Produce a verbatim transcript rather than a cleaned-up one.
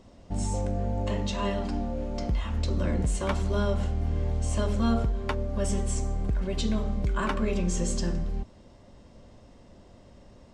That child didn't have to learn self-love. Self-love was its original operating system.